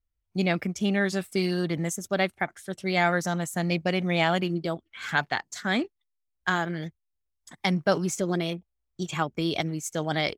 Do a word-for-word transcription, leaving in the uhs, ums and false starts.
you know, containers of food, and this is what I've prepped for three hours on a Sunday. But in reality, we don't have that time. Um, and, but we still want to eat healthy, and we still want to